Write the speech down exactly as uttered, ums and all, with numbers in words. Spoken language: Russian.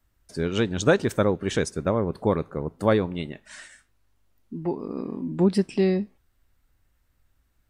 Женя, ждать ли второго пришествия? Давай вот коротко, вот твое мнение. Б- будет ли...